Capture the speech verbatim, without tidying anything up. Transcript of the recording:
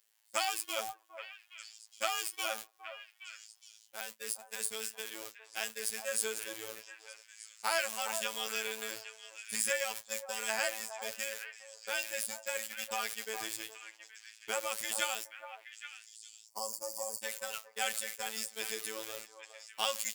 Ben de size söz veriyorum. Ben de size söz veriyorum. Her harcamalarını, size yaptıkları her hizmeti ben de sizler gibi takip edeceğim. Ve bakacağız. Halka gerçekten, gerçekten hizmet ediyorlar. Halk